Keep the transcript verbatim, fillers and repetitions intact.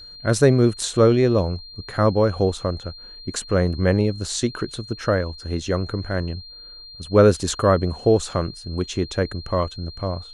As they moved slowly along, the cowboy horse hunter explained many of the secrets of the trail to his young companion, as well as describing horse hunts in which he had taken part in the past.